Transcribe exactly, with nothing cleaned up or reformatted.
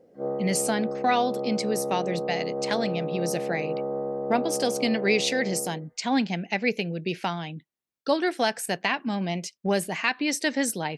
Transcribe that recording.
and his son crawled into his father's bed, telling him he was afraid. Rumpelstiltskin reassured his son, telling him everything would be fine. Gold reflects that that moment was the happiest of his life